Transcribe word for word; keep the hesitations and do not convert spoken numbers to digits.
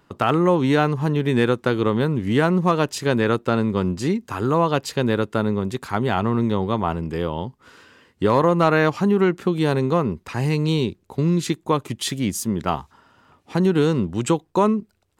달러 위안 환율이 내렸다 그러면 위안화 가치가 내렸다는 건지 달러화 가치가 내렸다는 건지 감이 안 오는 경우가 많은데요. 여러 나라의 환율을 표기하는 건 다행히 공식과 규칙이 있습니다. 환율은 무조건